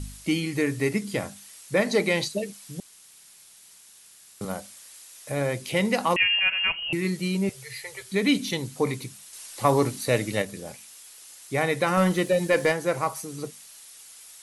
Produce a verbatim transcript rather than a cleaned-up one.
değildir dedik ya. Bence gençler bu e, kendi girildiğini düşündükleri için politik tavır sergilediler. Yani daha önceden de benzer haksızlık